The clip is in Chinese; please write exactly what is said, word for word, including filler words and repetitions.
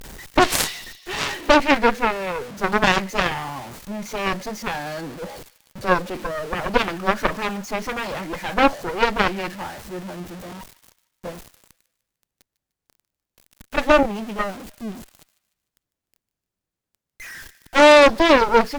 但是就是总的来讲，那些之前就这个老一点的歌手，他们其实现在也也还在活跃在乐团乐团之中。对，那那你比较嗯。呃，对，我其实